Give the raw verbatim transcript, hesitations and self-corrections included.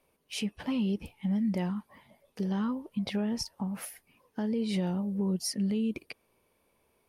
She played Amanda, the love interest of Elijah Wood's lead character.